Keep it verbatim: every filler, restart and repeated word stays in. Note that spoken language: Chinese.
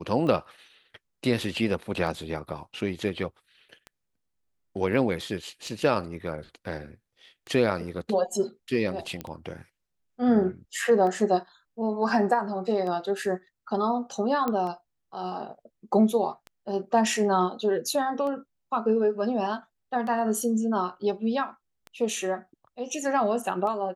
通的电视机的附加值要高，所以这就我认为是是这样一个呃这样一个逻辑，这样的情况。对，嗯，是的，是的，我我很赞同这个，就是可能同样的呃工作，呃，但是呢，就是虽然都是划归为文员，但是大家的薪资呢也不一样，确实，哎，这就让我想到了